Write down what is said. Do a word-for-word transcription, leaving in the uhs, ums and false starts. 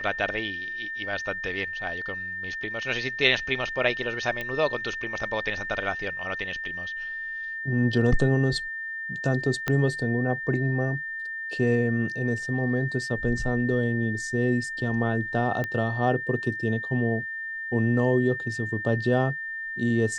por la tarde y, y, y bastante bien. O sea, yo con mis primos, no sé si tienes primos por ahí que los ves a menudo o con tus primos tampoco tienes tanta relación o no tienes primos. Mm, Yo no tengo unos tantos primos, tengo una prima que mm, en este momento está pensando en irse dizque a Malta a trabajar porque tiene como un novio que se fue para allá y es